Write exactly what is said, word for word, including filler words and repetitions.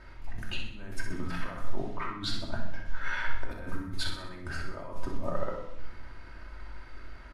and keep there to the Frathall cruise night that had routes running throughout the borough.